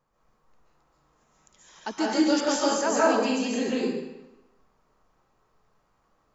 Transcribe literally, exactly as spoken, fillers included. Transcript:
А ты, ты только что сказала выйти из игры.